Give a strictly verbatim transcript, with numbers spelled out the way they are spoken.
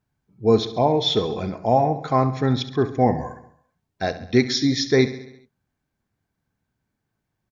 was also an all-conference performer at Dixie State